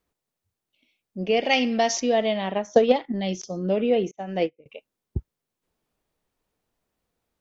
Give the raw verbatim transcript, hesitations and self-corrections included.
Gerra-inbasioaren arrazoia nahiz ondorioa izan daiteke.